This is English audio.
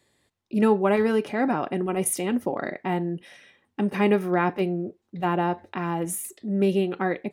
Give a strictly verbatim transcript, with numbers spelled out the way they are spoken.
you know, what I really care about and what I stand for. And I'm kind of wrapping that up as making art